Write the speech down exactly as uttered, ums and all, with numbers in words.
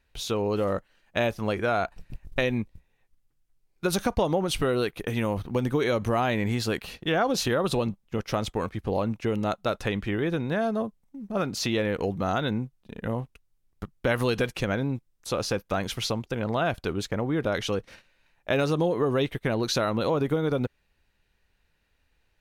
episode or anything like that. And there's a couple of moments where, like, you know, when they go to O'Brien and he's like, yeah, I was here, I was the one, you know, transporting people on during that, that time period, and yeah, no, I didn't see any old man, and, you know, Beverly did come in and sort of said thanks for something and left. It was kind of weird, actually. And there's a moment where Riker kind of looks at her, I'm like, oh, are they going to go down the...